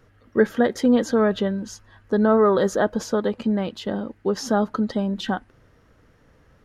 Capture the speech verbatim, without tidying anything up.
Reflecting its origins, the novel is episodic in nature, with self-contained chapters.